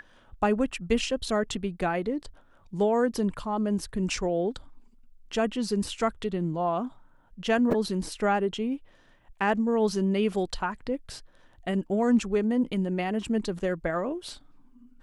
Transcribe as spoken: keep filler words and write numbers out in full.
by which bishops are to be guided, lords and commons controlled, judges instructed in law, generals in strategy, admirals in naval tactics, and orange women in the management of their barrows?